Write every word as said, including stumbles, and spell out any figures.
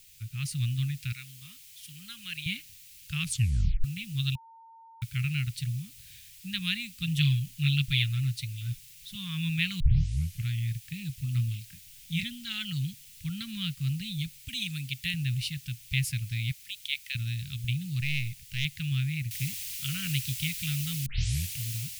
காசு வந்தோடனே தரம்னா சொன்ன மாதிரியே காசு பண்ணி முதல்ல கடன் அடைச்சிருவோம். இந்த மாதிரி கொஞ்சம் நல்ல பையன் தான் வச்சுங்களேன். ஸோ அவன் மேலே ஒரு அபிப்பிராயம் இருக்குது பொன்னம்மாளுக்கு. இருந்தாலும் பொன்னம்மாவுக்கு வந்து எப்படி இவன்கிட்ட இந்த விஷயத்த பேசுறது, எப்படி கேட்கறது அப்படின்னு ஒரே தயக்கமாகவே இருக்குது. ஆனால் அன்னைக்கு கேட்கலான்னு தான் இருந்தா.